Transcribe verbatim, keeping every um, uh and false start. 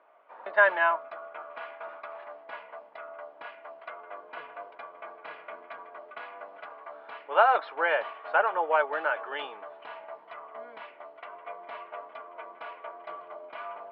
Good time now. Well, that looks red, so I don't know why we're not green.